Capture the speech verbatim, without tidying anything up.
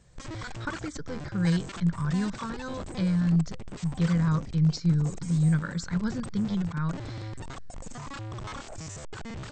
how to basically create an audio file and get it out into the universe. I wasn't thinking about